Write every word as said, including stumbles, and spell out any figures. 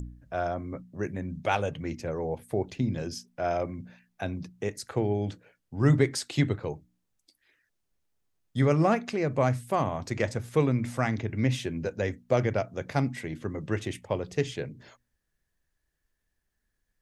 um, written in ballad meter or fourteeners, um, and it's called Rubik's Cubicle. You are likelier by far to get a full and frank admission that they've buggered up the country from a British politician,